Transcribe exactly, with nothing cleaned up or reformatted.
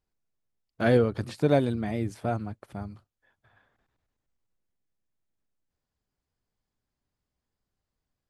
ايوه كانت طلع للمعيز، فاهمك فاهمك.